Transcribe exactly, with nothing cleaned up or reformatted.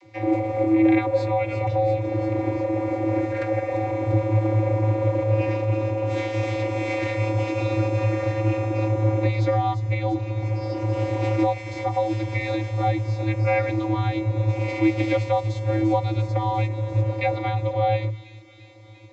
These are our field blocks to hold the gearless plates, and if they're in the way, we can just unscrew one at a time, get them out of the way.